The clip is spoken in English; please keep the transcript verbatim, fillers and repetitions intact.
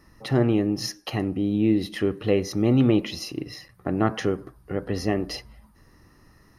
Quaternions can be used to replace many matrices, but not to rep represent